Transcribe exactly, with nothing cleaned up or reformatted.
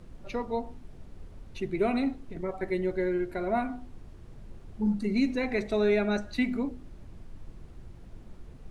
choco, chipirones, que es más pequeño que el calamar, puntillita, que es todavía más chico,